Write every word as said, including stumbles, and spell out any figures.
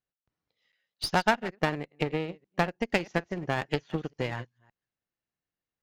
Sagarretan ere tarteka izaten da ezurtea.